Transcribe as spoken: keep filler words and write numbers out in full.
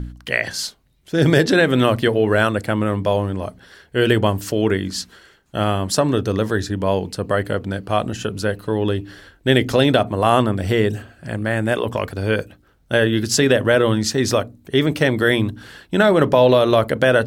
gas. So imagine having like your all-rounder coming in and bowling like early one forties. Um, some of the deliveries he bowled to break open that partnership, Zach Crawley. Then he cleaned up Milan in the head, and man, that looked like it hurt. Uh, you could see that rattle, and he's, he's like, even Cam Green, you know when a bowler, like a batter